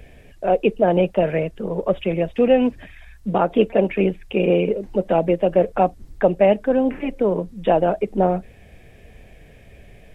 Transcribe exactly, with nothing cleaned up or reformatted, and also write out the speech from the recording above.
इतना नहीं कर रहे। तो ऑस्ट्रेलिया स्टूडेंट्स बाकी कंट्रीज के मुताबिक अगर आप कंपेयर करोगे तो ज़्यादा इतना